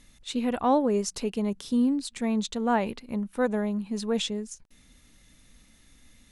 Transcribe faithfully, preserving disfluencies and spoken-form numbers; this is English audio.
She had always taken a keen, strange delight in furthering his wishes.